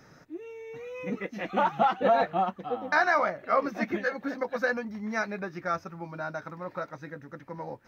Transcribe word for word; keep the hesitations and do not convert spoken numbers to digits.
Anyway, I was thinking that because my cousin and Yin and the Jicasa to woman and I can work like a second to come over.